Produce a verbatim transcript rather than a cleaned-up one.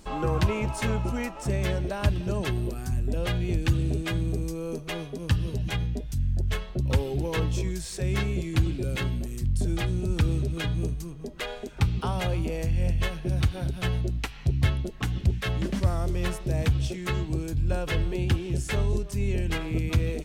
No need to pretend I know I love you. Oh, won't you say you love me too? Oh yeah. You promised that you would love me so dearly.